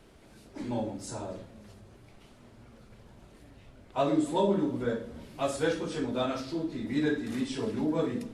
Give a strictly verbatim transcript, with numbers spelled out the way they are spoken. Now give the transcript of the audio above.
novom caru. Ali u slovu ljubve, a sve što ćemo danas čuti i vidjeti, bit će o ljubavi